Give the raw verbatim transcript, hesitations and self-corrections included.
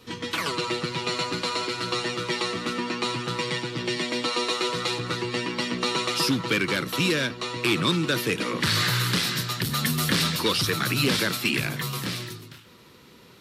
Super García en Onda Cero. José María García.